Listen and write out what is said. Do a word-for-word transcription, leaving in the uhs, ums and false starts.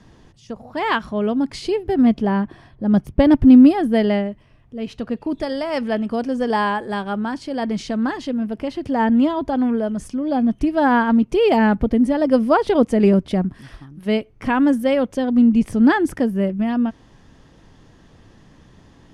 שוכח או לא מקשיב באמת למצפן הפנימי הזה, להשתוקקות הלב, אני קוראת לזה לרמה של הנשמה שמבקשת להניע אותנו למסלול הנתיב האמיתי, הפוטנציאל הגבוה שרוצה להיות שם. וכמה זה יוצר מין דיסוננס כזה,